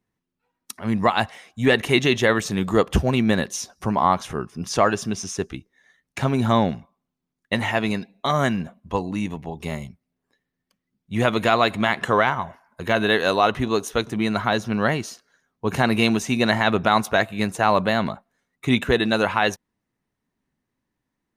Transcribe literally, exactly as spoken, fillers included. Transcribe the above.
I mean, you had K J Jefferson, who grew up twenty minutes from Oxford, from Sardis, Mississippi, coming home and having an unbelievable game. You have a guy like Matt Corral, a guy that a lot of people expect to be in the Heisman race. What kind of game was he going to have? A bounce back against Alabama? Could he create another Heisman?